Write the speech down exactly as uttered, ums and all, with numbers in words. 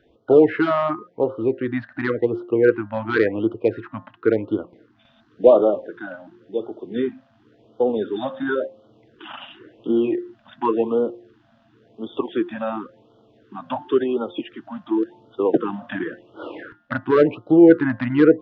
Полша, общо взето и да искате няма да се проверите в България, нали така всичко е под карантина? Да, да, така е. Няколко дни, пълна изолация и спазваме инструкциите на, на доктори и на всички, които са в тази материя. Предполагам, че клубовете не тренират